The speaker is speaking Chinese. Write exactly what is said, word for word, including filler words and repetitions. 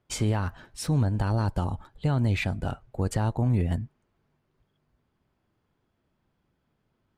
西亚苏门答腊岛廖内省的国家公园。